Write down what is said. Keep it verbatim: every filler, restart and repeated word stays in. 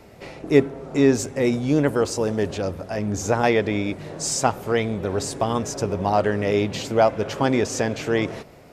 It is a universal image of anxiety, suffering, the response to the modern age throughout the twentieth century.